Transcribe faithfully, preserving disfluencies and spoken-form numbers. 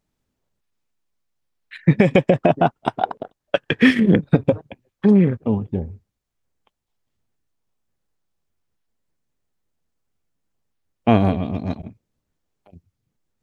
面白い。うんうんうんうんうん。